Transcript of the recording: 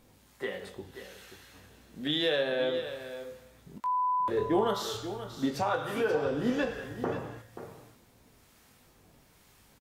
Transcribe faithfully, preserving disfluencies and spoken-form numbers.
Det er det sgu. Det er det sgu. Vi øh... øh... Jonas, Jonas, vi tager et lille, lille, lille